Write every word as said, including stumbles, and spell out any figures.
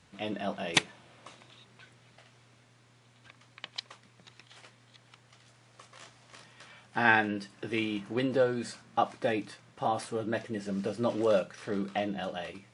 N L A. And the Windows Update password mechanism does not work through N L A.